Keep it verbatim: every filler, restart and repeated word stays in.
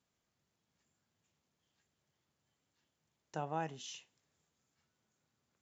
товарищ